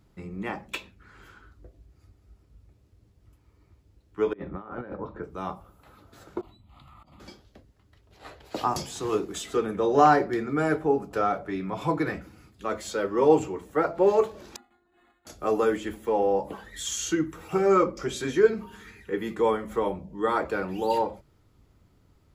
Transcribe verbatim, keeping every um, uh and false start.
my neck. Brilliant that, isn't it? Look at that. Absolutely stunning. The light being the maple, the dark being mahogany. Like I said, rosewood fretboard. Allows you for superb precision if you're going from right down low